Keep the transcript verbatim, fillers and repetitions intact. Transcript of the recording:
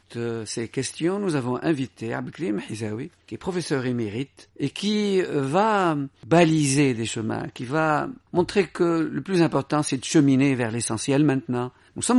ces questions, nous avons invité Abdelkrim Hizaoui, qui est professeur émérite et qui va baliser des chemins, qui va montrer que le plus important, c'est de cheminer vers l'essentiel maintenant. Nous sommes